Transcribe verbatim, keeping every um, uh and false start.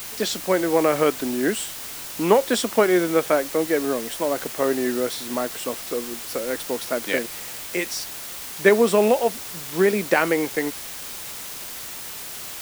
disappointed when I heard the news. Not disappointed in the fact, don't get me wrong, it's not like a Pony versus Microsoft or Xbox type yeah. thing. It's, there was a lot of really damning things